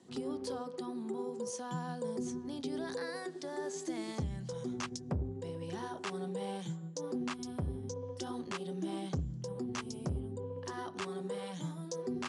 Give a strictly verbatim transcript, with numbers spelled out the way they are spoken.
You talk, don't move in silence. Need you to understand. Baby, I want a man. Don't need a man. I want a man.